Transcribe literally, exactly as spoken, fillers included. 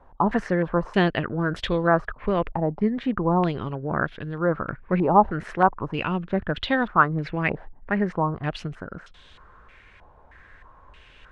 Officers were sent at once to arrest Quilp at a dingy dwelling on a wharf in the river, where he often slept with the object of terrifying his wife by his long absences.